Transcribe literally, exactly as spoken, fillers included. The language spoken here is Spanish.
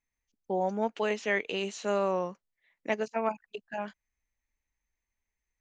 ¿Cómo puede ser eso? La cosa más rica.